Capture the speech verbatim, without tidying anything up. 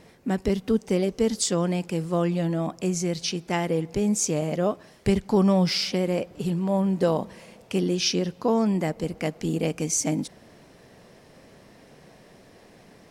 ma per tutte le persone che vogliono esercitare il pensiero per conoscere il mondo che le circonda, per capire che senso